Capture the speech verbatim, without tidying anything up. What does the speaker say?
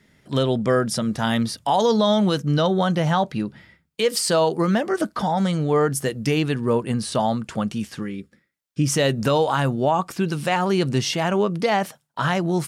little bird sometimes, all alone with no one to help you? If so, remember the calming words that David wrote in Psalm twenty-three. He said, "Though I walk through the valley of the shadow of death, I will